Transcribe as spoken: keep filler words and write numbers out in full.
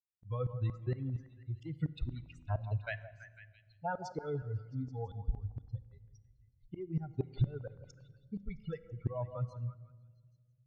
Both of these things give different tweaks and effects. Now let's go over a few more important techniques. Here we have the curvature. If we click the graph button,